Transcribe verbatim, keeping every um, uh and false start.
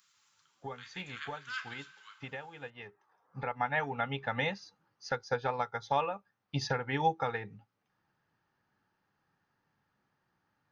Quan sigui quasi cuit, tireu-hi la llet, remeneu una mica més, sacsejant la cassola, i serviu-ho calent.